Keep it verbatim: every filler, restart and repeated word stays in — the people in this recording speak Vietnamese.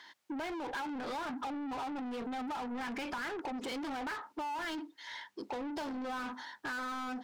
Với một ông nữa, ông một ông đồng nghiệp nữa, ông làm kế toán cũng chuyển từ ngoài Bắc vô anh, cũng từ uh,